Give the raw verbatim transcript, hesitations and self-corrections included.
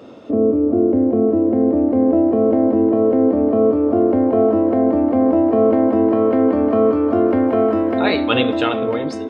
Hi, my name is Jonathan Williamson.